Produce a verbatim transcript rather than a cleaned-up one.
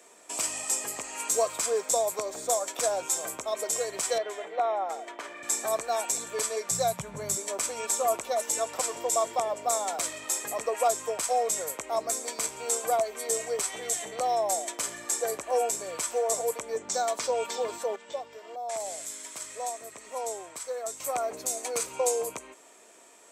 What's with all the sarcasm? I'm the greatest deader alive. I'm not even exaggerating or being sarcastic. I'm coming from my fine line. I'm the rightful owner. I'ma need you right here with you belong. They owe me for holding it down so for so fucking long. Long and behold, they are trying to withhold